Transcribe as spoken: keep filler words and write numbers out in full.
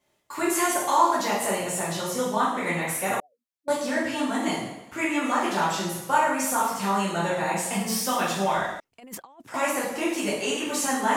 Quince has all the jet-setting essentials you'll want for your next getaway. Like European linen, premium luggage options, buttery soft Italian leather bags, and so much more. And is all priced at fifty to eighty percent less